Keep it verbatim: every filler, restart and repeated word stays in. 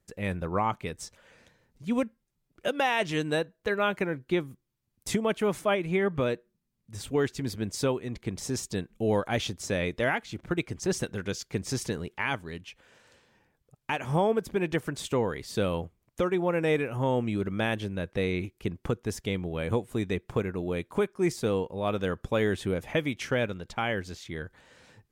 and the Rockets, you would imagine that they're not going to give too much of a fight here, but this Warriors team has been so inconsistent, or I should say, they're actually pretty consistent. They're just consistently average. At home, it's been a different story. So thirty-one and eight at home, you would imagine that they can put this game away. Hopefully they put it away quickly, so a lot of their players who have heavy tread on the tires this year